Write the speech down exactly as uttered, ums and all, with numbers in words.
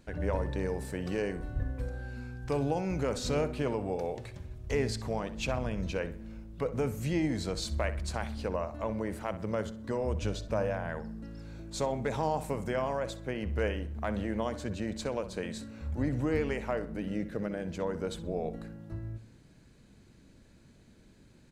It'd be ideal for you. The longer circular walk is quite challenging, but the views are spectacular and we've had the most gorgeous day out. So on behalf of the R S P B and United Utilities, we really hope that you come and enjoy this walk.